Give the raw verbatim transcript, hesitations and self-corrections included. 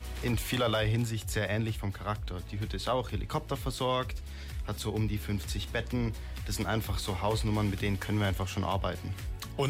In vielerlei Hinsicht sehr ähnlich vom Charakter. Die Hütte ist auch helikopterversorgt, hat so um die fünfzig Betten. Das sind einfach so Hausnummern, mit denen können wir einfach schon arbeiten. Und